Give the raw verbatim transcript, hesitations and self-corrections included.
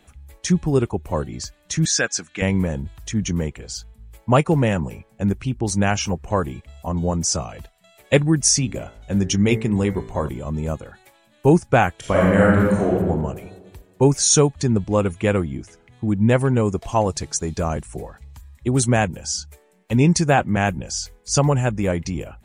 Two political parties, two sets of gangmen, two Jamaicas. Michael Manley and the People's National Party on one side. Edward Seaga and the Jamaican Labour Party on the other. Both backed by American Cold War money. Both soaked in the blood of ghetto youth who would never know the politics they died for. It was madness. And into that madness, someone had the idea.